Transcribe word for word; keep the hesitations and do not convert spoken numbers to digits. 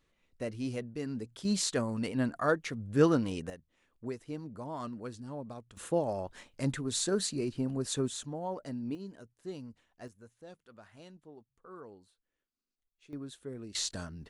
that he had been the keystone in an arch of villainy that, with him gone, was now about to fall, and to associate him with so small and mean a thing as the theft of a handful of pearls. She was fairly stunned.